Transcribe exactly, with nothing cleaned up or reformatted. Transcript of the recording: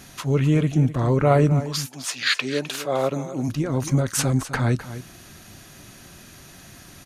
vorherigen Baureihen mussten sie stehend fahren, um die Aufmerksamkeit